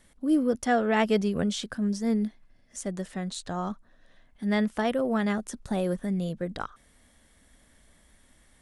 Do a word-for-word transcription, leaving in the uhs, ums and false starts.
"We will tell Raggedy when she comes in," said the French doll, and then Fido went out to play with a neighbor doll.